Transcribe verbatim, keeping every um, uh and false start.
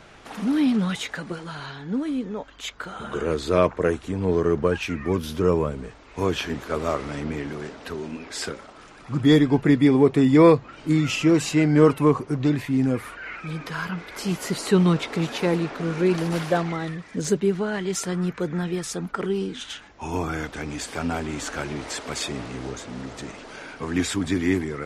Ну и ночка была, ну и ночка. Гроза прокинула рыбачий бот с дровами. Очень коварно имели у этого мыса. К берегу прибил вот ее и еще семь мертвых дельфинов. Недаром птицы всю ночь кричали и кружили над домами. Забивались они под навесом крыш. О, это они стонали и искали спасения возле людей. В лесу деревья